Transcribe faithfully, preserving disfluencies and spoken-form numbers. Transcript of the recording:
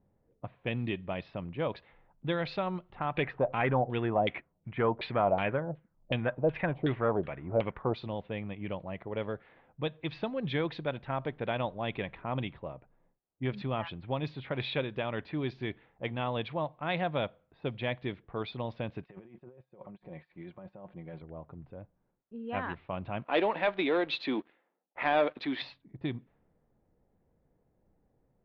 offended by some jokes. There are some topics that I don't really like jokes about either, and that, that's kind of true for everybody. You have a personal thing that you don't like or whatever. But if someone jokes about a topic that I don't like in a comedy club, you have two yeah. options. One is to try to shut it down, or two is to acknowledge, well, I have a subjective personal sensitivity to this, so I'm just going to excuse myself, and you guys are welcome to yeah. have your fun time. I don't have the urge to have to to